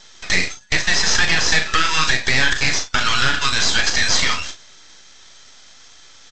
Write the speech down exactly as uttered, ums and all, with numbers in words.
Es necesario hacer pruebas de peajes a lo largo de su extensión.